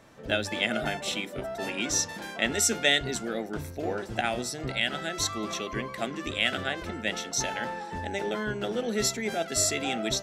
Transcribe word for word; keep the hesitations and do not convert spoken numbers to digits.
That was the Anaheim Chief of Police. And this event is where over four thousand Anaheim school children come to the Anaheim Convention Center, and they learn a little history about the city in which